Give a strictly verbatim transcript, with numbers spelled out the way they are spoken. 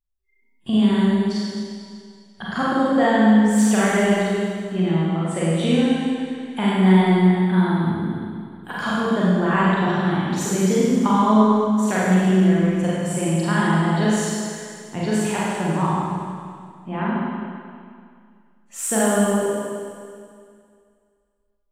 And a couple of them started, you know, let's say June, and then um, a couple of them lagged behind. So they didn't all start making their roots at the same time. I just, I just kept them all. Yeah? So